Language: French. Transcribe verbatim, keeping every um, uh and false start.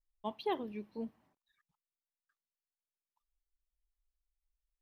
vampire du coup.